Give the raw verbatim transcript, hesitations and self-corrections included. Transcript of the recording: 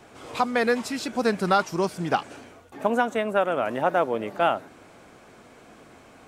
판매는 칠십 퍼센트나 줄었습니다. 평상시 행사를 많이 하다 보니까